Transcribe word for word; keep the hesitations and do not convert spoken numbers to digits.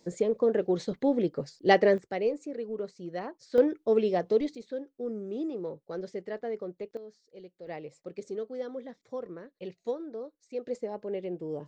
financian con recursos públicos. La transparencia y rigurosidad son obligatorios y son un mínimo cuando se trata de contextos electorales, porque si no cuidamos la forma, el fondo siempre se va a poner en duda.